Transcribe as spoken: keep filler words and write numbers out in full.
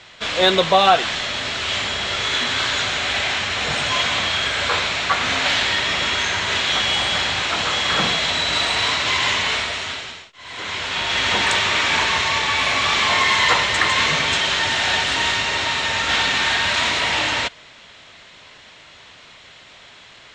and the body.